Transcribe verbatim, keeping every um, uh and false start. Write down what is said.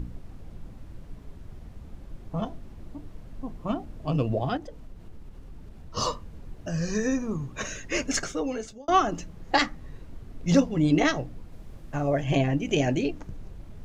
Huh? Huh? On the wand? Oh! It's Clonus wand! Ha! You know what do you now? Our handy dandy